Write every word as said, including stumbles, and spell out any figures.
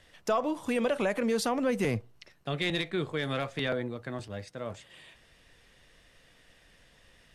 Tabo, goeiemiddag, lekker om jou saam met my te hê. Dankie Enrico, goeiemiddag vir jou en ook aan ons luisteraars.